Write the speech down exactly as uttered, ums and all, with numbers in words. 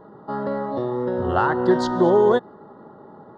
like it's going